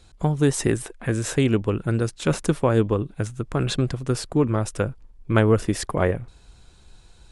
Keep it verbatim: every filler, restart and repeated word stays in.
All this is as assailable and as justifiable as the punishment of the schoolmaster, my worthy squire.